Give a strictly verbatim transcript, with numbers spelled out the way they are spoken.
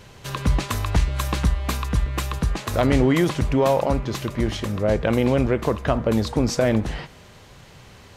I mean, we used to do our own distribution, right? I mean, when record companies couldn't sign